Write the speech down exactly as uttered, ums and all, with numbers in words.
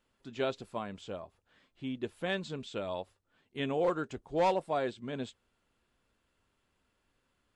to justify himself. He defends himself in order to qualify his ministry